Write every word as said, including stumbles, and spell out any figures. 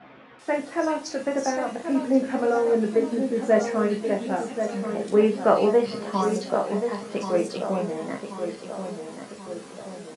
So tell us a bit about the people who come along and the businesses they're trying to set up. We've got, well this time, we've got fantastic groups joining actually.